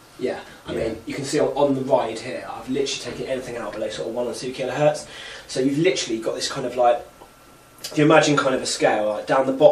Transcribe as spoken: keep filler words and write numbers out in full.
Yeah, I yeah. mean, you can see on, on the ride here, I've literally taken anything out below sort of one or two kilohertz. So you've literally got this kind of like, if you imagine kind of a scale, like down the bottom